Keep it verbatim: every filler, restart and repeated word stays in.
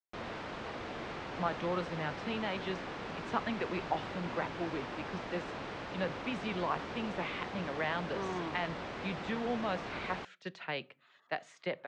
my daughters are now teenagers. It's something that we often grapple with because there's, you know, busy life, things are happening around us, mm. and you do almost have to take that step